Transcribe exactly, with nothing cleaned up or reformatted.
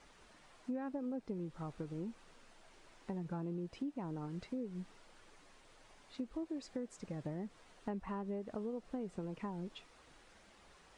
You haven't looked at me properly. And I've got a new tea gown on, too." She pulled her skirts together and patted a little place on the couch.